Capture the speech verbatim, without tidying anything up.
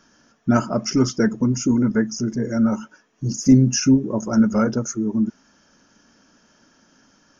Nach Abschluss der Grundschule wechselte er nach Hsinchu auf eine weiterführende